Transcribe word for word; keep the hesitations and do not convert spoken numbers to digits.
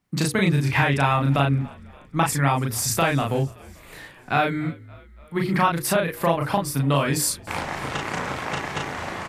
just bringing the decay down and then messing around with the sustain level, um, we can kind of turn it from a constant noise